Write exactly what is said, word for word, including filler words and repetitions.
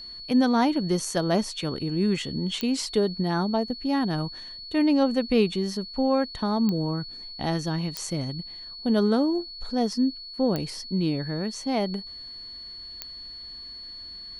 In the light of this celestial illusion, she stood now by the piano, turning over the pages of poor Tom Moore, as I have said, when a low, pleasant voice near her said,